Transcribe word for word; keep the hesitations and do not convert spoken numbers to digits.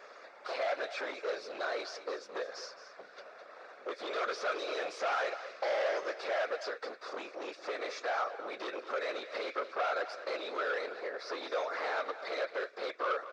Cabinetry as nice as this. If you notice on the inside, all the cabinets are completely finished out. We didn't put any paper products anywhere in here, so you don't have a paper, paper